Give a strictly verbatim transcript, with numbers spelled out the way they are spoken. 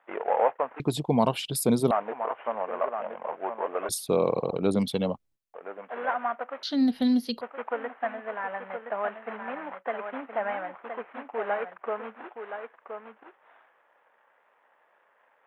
واصلا سيكو سيكو ما اعرفش لسه نزل على النت اصلا ولا لا، يعني موجود ولا لسه لازم سينما؟ لا ما اعتقدش ان فيلم سيكو سيكو لسه نزل على النت، هو الفيلمين مختلفين تماما، سيكو سيكو لايت كوميدي